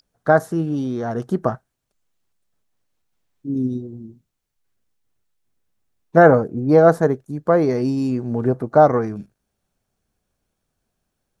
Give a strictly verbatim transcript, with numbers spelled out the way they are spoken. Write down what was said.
casi Arequipa. Y claro, y llegas a Arequipa y ahí murió tu carro. Y